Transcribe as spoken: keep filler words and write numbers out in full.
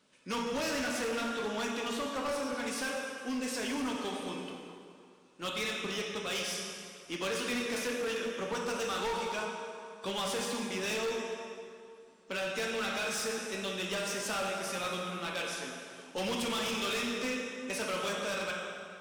No pueden hacer un acto como este, no son capaces de organizar un desayuno en conjunto. No tienen proyecto país. Y por eso tienen que hacer propuestas demagógicas, como hacerse un video planteando una cárcel en donde ya se sabe que se va a construir una cárcel. O mucho más indolente, esa propuesta de